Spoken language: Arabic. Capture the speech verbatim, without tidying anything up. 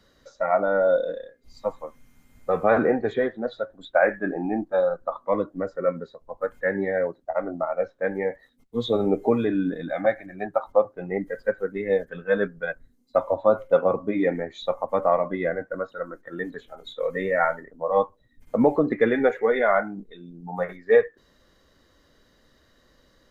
بس على السفر. طب هل انت شايف نفسك مستعد لان انت تختلط مثلا بثقافات تانية وتتعامل مع ناس تانية، خصوصا ان كل ال- الاماكن اللي انت اخترت ان انت تسافر ليها في الغالب ثقافات غربية مش ثقافات عربية؟ يعني انت مثلا ما اتكلمتش عن السعودية، عن الامارات. طب ممكن تكلمنا شوية عن المميزات؟